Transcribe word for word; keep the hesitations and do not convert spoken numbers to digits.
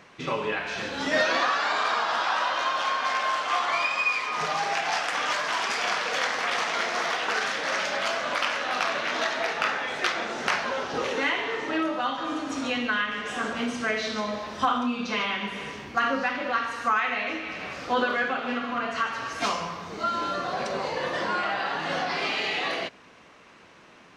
Control the action. Yeah. Then we were welcomed into year nine with some inspirational hot new jams, like Rebecca Black's Friday or the Robot Unicorn Attack song.